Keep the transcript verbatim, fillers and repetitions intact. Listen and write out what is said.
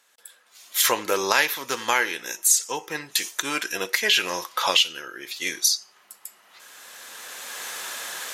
From the Life of the Marionettes, open to good and occasional cautionary reviews.